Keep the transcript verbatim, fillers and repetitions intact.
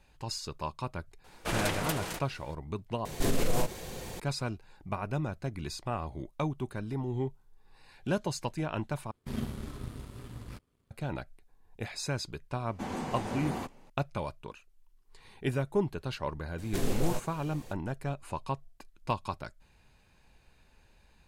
امتص طاقتك فيجعلك تشعر بالضعف كسل بعدما تجلس معه أو تكلمه، لا تستطيع أن تفعل مكانك. إحساس بالتعب، الضيق، التوتر. إذا كنت تشعر بهذه الأمور فاعلم أنك فقدت طاقتك.